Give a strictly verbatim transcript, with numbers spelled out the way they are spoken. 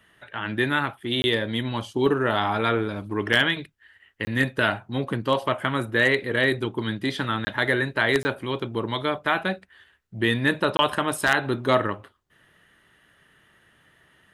عندنا في ميم مشهور على البروجرامينج، ان انت ممكن توفر خمس دقايق قرايه دوكيومنتيشن عن الحاجه اللي انت عايزها في لغه البرمجه بتاعتك، بان انت تقعد خمس ساعات بتجرب.